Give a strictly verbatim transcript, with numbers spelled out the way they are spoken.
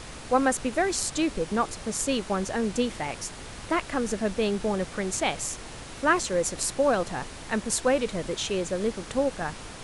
One must be very stupid not to perceive one's own defects. That comes of her being born a princess. Flatterers have spoiled her, and persuaded her that she is a little talker.